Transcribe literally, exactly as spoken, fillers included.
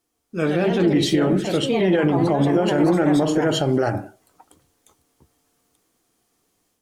Les grans ambicions respiren incòmodes en una atmosfera semblant.